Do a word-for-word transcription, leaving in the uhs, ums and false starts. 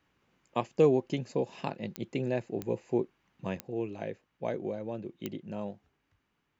after working so hard and eating leftover food my whole life why would I want to eat it now